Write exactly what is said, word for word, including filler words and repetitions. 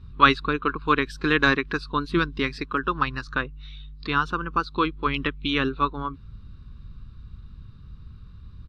Y square equal to four x के लिए directors कौन सी बनती है, एक्स इक्वल टू माइनस का है। तो यहाँ से अपने पास कोई पॉइंट है पी अल्फा कोमा